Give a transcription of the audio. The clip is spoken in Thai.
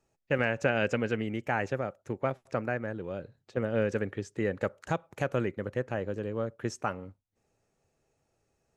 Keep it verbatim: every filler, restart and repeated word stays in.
ใช่ไหมจะจะมันจะมีนิกายใช่แบบถูกว่าจำได้ไหมหรือว่าใช่ไหมเออจะเป็นคริสเตียนกับถ้าแคทอลิกในประเทศไทยเขาจะเรียกว่าคริสตัง